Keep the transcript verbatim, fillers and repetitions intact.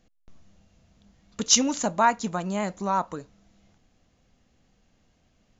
почему собаки воняют лапы